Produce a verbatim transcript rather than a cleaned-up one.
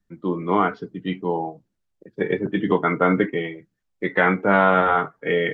juventud, ¿no? A ese típico, ese, ese típico cantante que, que canta eh,